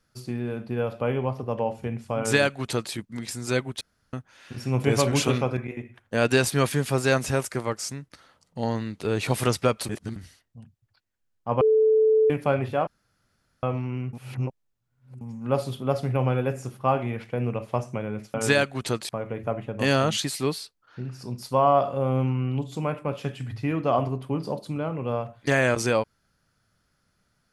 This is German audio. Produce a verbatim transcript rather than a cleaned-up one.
die, die das beigebracht hat, aber auf jeden Fall, Sehr guter Typ, wirklich ein sehr guter. das ist auf Der jeden ist Fall mir gute schon, Strategie. ja, der ist mir auf jeden Fall sehr ans Herz gewachsen. Und äh, ich hoffe, das bleibt so. Aber auf jeden Fall nicht ab. Ähm, lass uns, lass mich noch meine letzte Frage hier stellen oder fast meine letzte Sehr guter Typ. Frage. Vielleicht habe ich ja noch Ja, einen schieß los. Dings. Und zwar, ähm, nutzt du manchmal ChatGPT oder andere Tools auch zum Lernen oder? Ja, ja, sehr.